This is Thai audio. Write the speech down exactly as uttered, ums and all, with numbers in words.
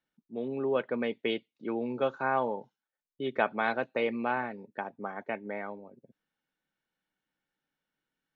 มุ้งลวดก็ไม่ปิดยุงก็เข้าพี่กลับมาก็เต็มบ้านกัดหมากัดแมวหมด